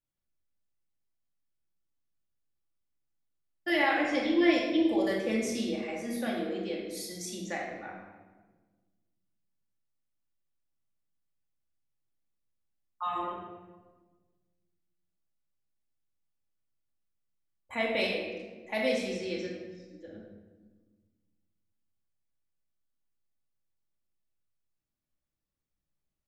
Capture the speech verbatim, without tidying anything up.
对啊，而且因为英国的天气也还是算有一点湿气在的吧。啊，台北台北其实也是湿的。